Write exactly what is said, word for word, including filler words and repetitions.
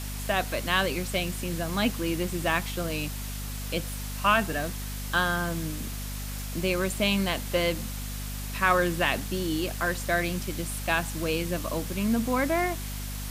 upset, but now that you're saying seems unlikely, this is actually, it's positive. Um, they were saying that the powers that be are starting to discuss ways of opening the border.